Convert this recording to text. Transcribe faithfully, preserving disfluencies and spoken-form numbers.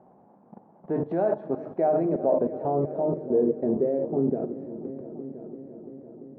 The judge was scowling about the town councillors and their conduct.